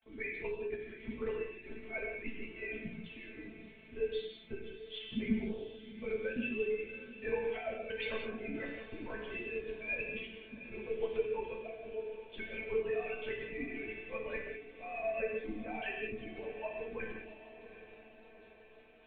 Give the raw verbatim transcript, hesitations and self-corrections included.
may totally different. Really, I don't think he came to this this maple, but eventually it'll have a sharper, demarcated edge, and it'll be able to build up that hole to kind of where the odds are going to be huge. But like, uh, like to dive into a block of like